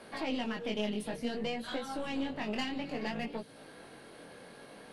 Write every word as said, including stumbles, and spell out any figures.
y la materialización de este sueño tan grande que es la reposición.